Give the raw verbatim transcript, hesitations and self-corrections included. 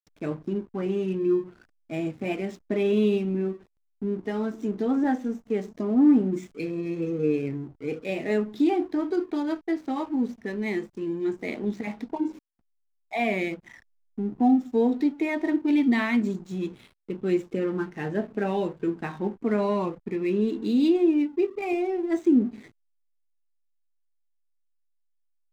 que é o quinquênio, é, férias prêmio. Então, assim, todas essas questões é, é, é o que é todo, toda pessoa busca, né? Assim, uma, um certo conforto, é, um conforto e ter a tranquilidade de depois ter uma casa própria, um carro próprio e, e viver, assim,